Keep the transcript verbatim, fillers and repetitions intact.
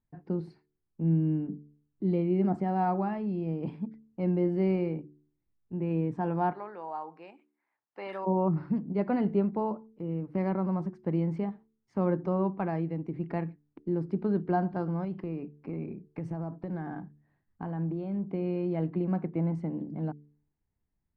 cactus, mm, le di demasiada agua y eh, en vez de, de salvarlo, lo ahogué. Pero ya con el tiempo eh, fui agarrando más experiencia, sobre todo para identificar los tipos de plantas, ¿no? Y que, que, que se adapten a, al ambiente y al clima que tienes en, en la...